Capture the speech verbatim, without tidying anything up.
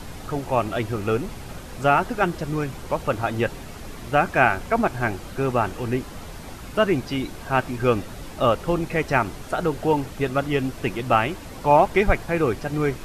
không còn ảnh hưởng lớn, giá thức ăn chăn nuôi có phần hạ nhiệt, giá cả các mặt hàng cơ bản ổn định. Gia đình chị Hà Thị Hường ở thôn Khe Tràm, xã Đông Cuông, huyện Văn Yên, tỉnh Yên Bái có kế hoạch thay đổi chăn nuôi